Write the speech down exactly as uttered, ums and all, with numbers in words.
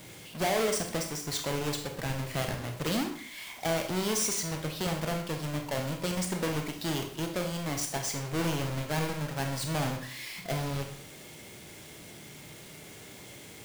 Για όλες αυτές τις δυσκολίες που προαναφέραμε πριν, ε, η ίση συμμετοχή ανδρών και γυναικών, είτε είναι στην πολιτική, είτε είναι στα συμβούλια μεγάλων οργανισμών, ε,